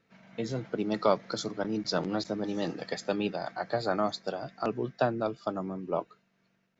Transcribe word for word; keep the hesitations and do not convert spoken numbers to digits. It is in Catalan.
És el primer cop que s'organitza un esdeveniment d'aquesta mida a casa nostra al voltant del Fenomen Bloc.